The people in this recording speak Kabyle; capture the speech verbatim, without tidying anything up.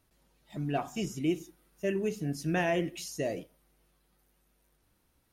Ḥemmleɣ tizlit talwit n Smaɛil Kessay.